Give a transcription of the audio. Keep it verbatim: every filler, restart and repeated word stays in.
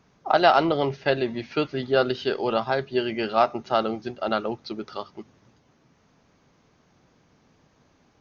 Alle anderen Fälle wie vierteljährliche oder halbjährige Ratenzahlungen sind analog zu betrachten.